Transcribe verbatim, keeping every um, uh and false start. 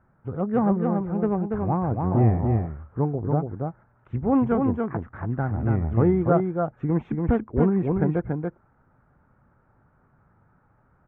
여기 하면 상대방 당황하죠. 예, 예. 그런 거보다 기본적인 아주 간단한 예. 저희가, 저희가 지금 십 회 오늘 이십 회인데